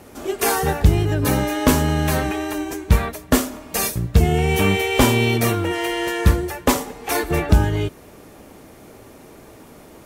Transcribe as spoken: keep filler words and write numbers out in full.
You gotta pay the man, pay the man, everybody.